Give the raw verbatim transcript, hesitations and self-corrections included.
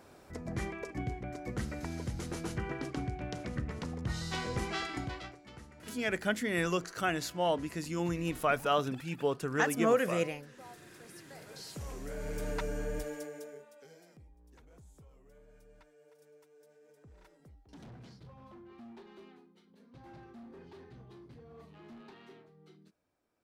Looking at a country and it looks kind of small because you only need five thousand people to really That's give motivating. A